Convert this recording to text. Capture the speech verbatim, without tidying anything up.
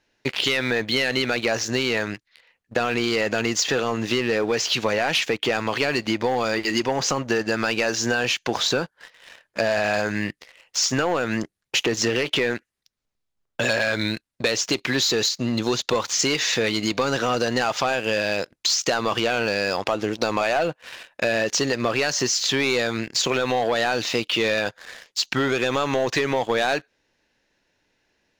qui aime bien aller magasiner euh, dans les dans les différentes villes où est-ce qu'il voyage. Fait qu'à Montréal, il y a des bons, euh, il y a des bons centres de, de magasinage pour ça. Euh, sinon, euh, je te dirais que euh, ben, si t'es plus euh, niveau sportif, euh, il y a des bonnes randonnées à faire. Euh, si t'es à Montréal, euh, on parle de juste de Montréal. Euh, tu sais, Montréal, c'est situé euh, sur le Mont-Royal, fait que euh, tu peux vraiment monter le Mont-Royal.